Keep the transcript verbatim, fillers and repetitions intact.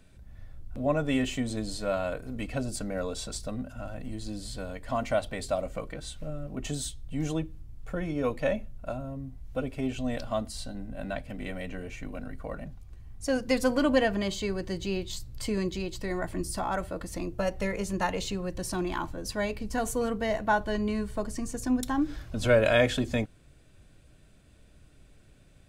One of the issues is uh, because it's a mirrorless system, uh, it uses uh, contrast-based autofocus, uh, which is usually pretty okay, um, but occasionally it hunts, and, and that can be a major issue when recording. So there's a little bit of an issue with the G H two and G H three in reference to autofocusing, but there isn't that issue with the Sony Alphas, right? Could you tell us a little bit about the new focusing system with them? That's right. I actually think